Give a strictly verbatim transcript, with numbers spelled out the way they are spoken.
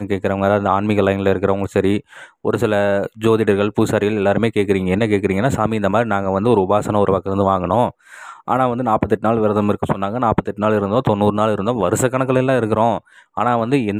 கேட்குறவங்க, அதாவது ஆன்மீக லைனில் இருக்கிறவங்களும் சரி, ஒரு சில ஜோதிடர்கள், பூசாரிகள் எல்லாருமே கேட்குறீங்க. என்ன கேட்குறீங்கன்னா, சாமி இந்த மாதிரி நாங்கள் வந்து ஒரு உபாசனை ஒரு பக்கம் வந்து வாங்கினோம், ஆனால் வந்து நாற்பத்தெட்டு நாள் விரதம் இருக்க சொன்னாங்க, நாற்பத்தெட்டு நாள் இருந்தோம், தொண்ணூறு நாள் இருந்தோம், வருஷக்கணக்கில் எல்லாம் இருக்கிறோம், ஆனால் வந்து எந்த